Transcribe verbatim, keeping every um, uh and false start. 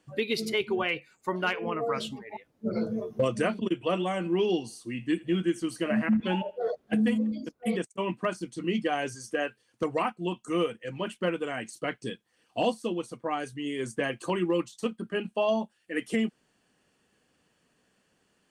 biggest takeaway from night one of WrestleMania? Well, definitely Bloodline rules. We did, knew this was going to happen. I think the thing that's so impressive to me, guys, is that The Rock looked good and much better than I expected. Also, what surprised me is that Cody Rhodes took the pinfall, and it came